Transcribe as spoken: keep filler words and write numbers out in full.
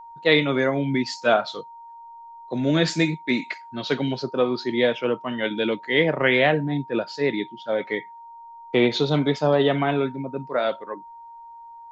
que ahí nos dieron un vistazo, como un sneak peek, no sé cómo se traduciría eso al español, de lo que es realmente la serie. Tú sabes que, que eso se empieza a llamar en la última temporada, pero